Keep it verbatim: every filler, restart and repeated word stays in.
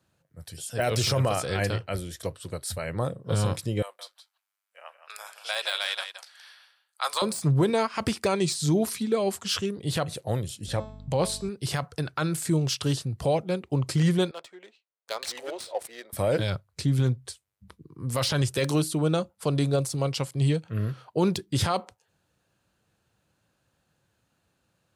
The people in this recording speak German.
Natürlich. Er hatte schon mal ein, also ich glaube sogar zweimal was ja. am Knie gehabt. Ja. Na, leider, leider, leider. Ansonsten Winner habe ich gar nicht so viele aufgeschrieben. Ich habe ich auch nicht. Ich habe Boston, ich habe in Anführungsstrichen Portland und Cleveland natürlich. Ganz Cleveland groß. Auf jeden Fall. Ja, Cleveland wahrscheinlich der größte Winner von den ganzen Mannschaften hier. Mhm. Und ich habe